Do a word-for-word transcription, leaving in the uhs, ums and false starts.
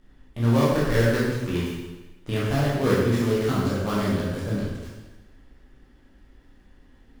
In a well-prepared written speech, the emphatic word usually comes at one end of the sentence.